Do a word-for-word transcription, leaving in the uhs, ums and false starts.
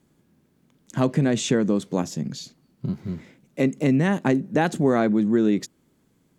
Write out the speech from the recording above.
How can I share those blessings? Mm-hmm. And and that I that's where I was really